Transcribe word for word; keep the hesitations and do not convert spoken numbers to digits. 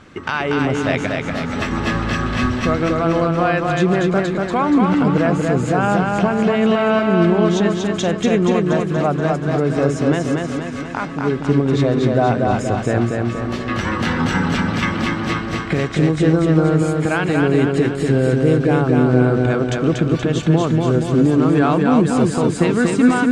Aí, Mastega. Program at gmail dot com, adresa za slagmaila nula šest četiri nula dva dva dva broj za es em es, ako budete imali želju da glasate. Krećemo uz jedan strani novitet, Dave Gahan, pevač grupe Depeche Mode, snimio novi album sa Soul Saversima.